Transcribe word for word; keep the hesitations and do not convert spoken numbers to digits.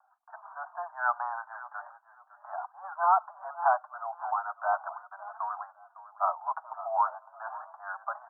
consistent, you know, managers. Yeah, he is not the impact middle lineup bat that we've been sorely uh, looking for and missing here, but he's